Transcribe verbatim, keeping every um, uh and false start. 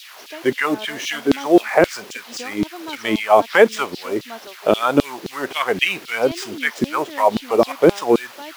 the go-to shoe. There's a little hesitancy to me offensively. Uh, I know we were talking defense and fixing those problems, but offensively,